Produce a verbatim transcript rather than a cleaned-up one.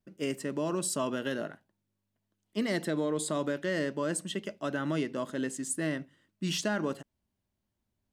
اعتبار و سابقه دارن. این اعتبار و سابقه باعث میشه که آدمای داخل سیستم بیشتر با